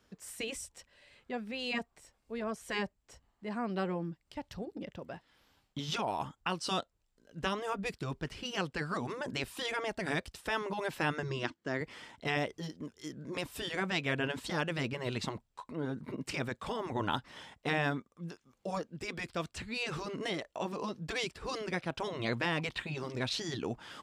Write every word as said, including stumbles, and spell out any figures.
sist. Jag vet och jag har sett, det handlar om kartonger, Tobbe. Ja, alltså Danny har byggt upp ett helt rum. Det är fyra meter högt, fem gånger fem meter eh, i, i, med fyra väggar där den fjärde väggen är liksom eh, tv-kamerorna. Eh, och det är byggt av, trehundra, nej, av drygt hundra kartonger, väger trehundra kilo.